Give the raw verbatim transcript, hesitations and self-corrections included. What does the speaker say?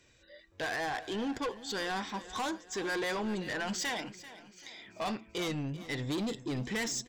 Der er ingen på, så jeg har fred til at lave min annoncering om en, at vinde en plads